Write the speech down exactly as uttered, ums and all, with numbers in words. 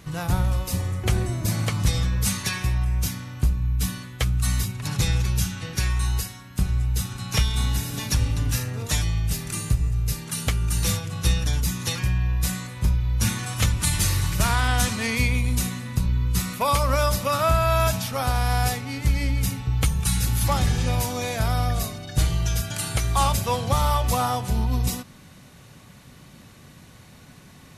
now. Trying, forever trying, find your way out of the wild, wild wood.